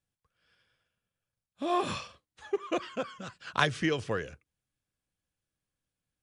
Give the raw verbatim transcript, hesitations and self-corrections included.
Oh, I feel for you.